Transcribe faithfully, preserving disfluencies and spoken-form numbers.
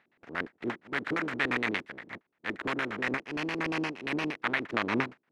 Right? It, it could have been anything. It could have been, no, no, no, no, no, no, no, I like to, no, no.